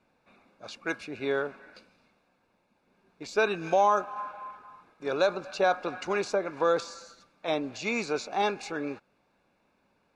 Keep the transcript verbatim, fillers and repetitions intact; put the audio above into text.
a scripture here. He said in Mark, the eleventh chapter, the twenty-second verse, and Jesus answering